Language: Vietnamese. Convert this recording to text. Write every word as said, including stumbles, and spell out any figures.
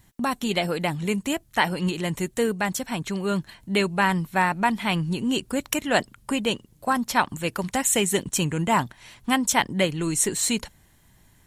Ba kỳ đại hội Đảng liên tiếp tại hội nghị lần thứ tư Ban Chấp hành Trung ương đều bàn và ban hành những nghị quyết kết luận, quy định quan trọng về công tác xây dựng chỉnh đốn Đảng, ngăn chặn đẩy lùi sự suy thoái